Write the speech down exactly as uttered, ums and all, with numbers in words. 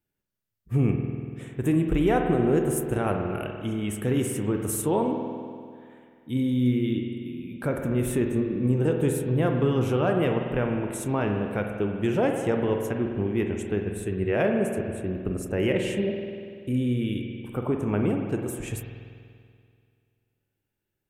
Хм, это неприятно, но это странно. И, скорее всего, это сон. И как-то мне все это не нравится. То есть у меня было желание вот прям максимально как-то убежать. Я был абсолютно уверен, что это все нереальность, это все не по-настоящему. И в какой-то момент это существо...